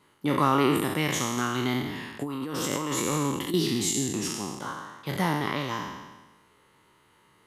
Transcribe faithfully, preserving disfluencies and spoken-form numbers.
joka oli yhtä persoonallinen kuin jos se olisi ollut ihmisyhdyskunta ja täynnä elämää.